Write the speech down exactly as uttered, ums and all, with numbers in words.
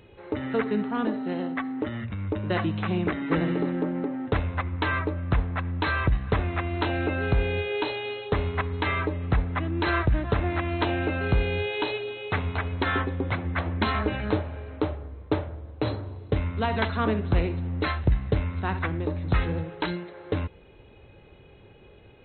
hopes and promises that became good. Lies are commonplace, facts are misconstrued.